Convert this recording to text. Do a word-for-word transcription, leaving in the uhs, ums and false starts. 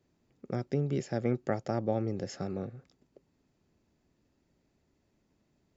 Nothing Beats having Prata Bomb in The Summer